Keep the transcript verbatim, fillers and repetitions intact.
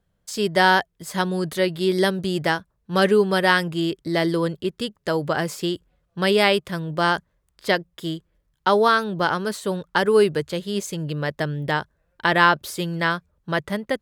ꯁꯤꯗ ꯁꯃꯨꯗ꯭ꯔꯒꯤ ꯂꯝꯕꯤꯗ ꯃꯔꯨ ꯃꯔꯥꯡꯒꯤ ꯂꯂꯣꯟ ꯏꯇꯤꯛ ꯇꯧꯕ ꯑꯁꯤ ꯃꯌꯥꯏ ꯊꯪꯕ ꯆꯛꯀꯤ ꯑꯋꯥꯡꯕ ꯑꯃꯁꯨꯡ ꯑꯔꯣꯏꯕ ꯆꯍꯤꯁꯤꯡꯒꯤ ꯃꯇꯝꯗ ꯑꯔꯥꯕꯁꯤꯡꯅ ꯃꯊꯟꯇ